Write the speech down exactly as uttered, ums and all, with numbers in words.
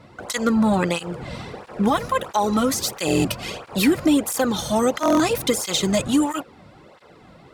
in the morning, one would almost think you'd made some horrible life decision that you were